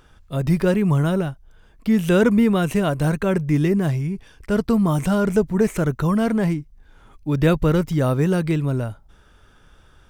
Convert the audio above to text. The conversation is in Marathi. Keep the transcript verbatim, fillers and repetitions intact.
अधिकारी म्हणाला की जर मी माझे आधार कार्ड दिले नाही तर तो माझा अर्ज पुढे सरकवणार नाही. उद्या परत यावे लागेल मला.